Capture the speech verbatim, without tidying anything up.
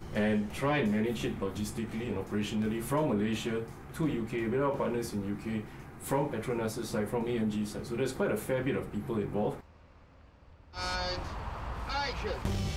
and try and manage it logistically and operationally from Malaysia to U K with our partners in U K, from Petronas' side, from A M G's side. So there's quite a fair bit of people involved. And action!